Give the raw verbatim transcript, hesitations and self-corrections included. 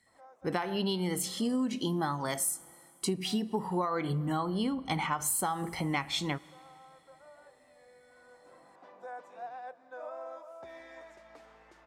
without you needing this huge email list to people who already know you and have some connection.